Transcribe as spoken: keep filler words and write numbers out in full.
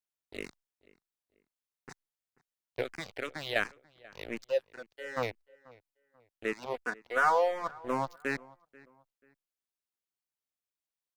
Creo que, creo que ya. Eh, Michelle, creo que le dimos al clavo. No sé